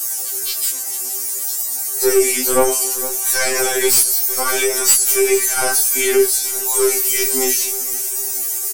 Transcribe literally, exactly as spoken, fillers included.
Jedoch feiere ich, weil das Prädikat fehlt, korrigiert mich.